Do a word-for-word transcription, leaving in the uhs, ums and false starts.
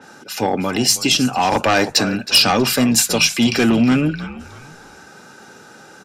formalistischen Arbeiten Schaufensterspiegelungen